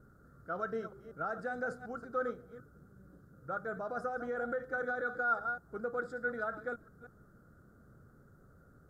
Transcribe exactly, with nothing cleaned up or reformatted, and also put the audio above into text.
కాబట్టి రాజ్యాంగ స్ఫూర్తితోని doctor Babasaheb BR Ambedkar గారి యొక్క పొందుపరిచినటువంటి ఆర్టికల్